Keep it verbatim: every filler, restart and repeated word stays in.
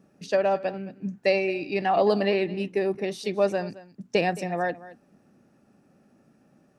showed up and they, you know, eliminated Miku because she wasn't dancing the right